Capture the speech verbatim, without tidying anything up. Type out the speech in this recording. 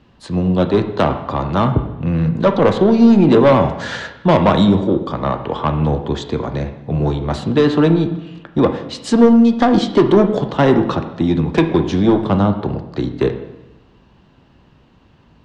質問が出たかな。うん。だからそういう意味では、まあまあいい方かなと反応としてはね、思いますので、それに、要は質問に対してどう答えるかっていうのも結構重要かなと思っていて、